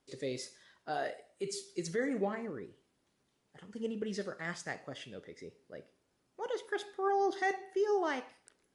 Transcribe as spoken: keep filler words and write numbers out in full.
to face, uh, it's it's very wiry. I don't think anybody's ever asked that question though, Pixie. Like, what does Chris Pirillo's head feel like?